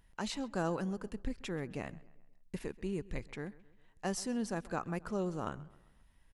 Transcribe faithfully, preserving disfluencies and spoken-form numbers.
I shall go and look at the picture again, if it be a picture, as soon as I've got my clothes on.